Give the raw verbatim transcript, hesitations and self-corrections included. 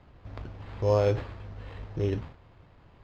Why? Need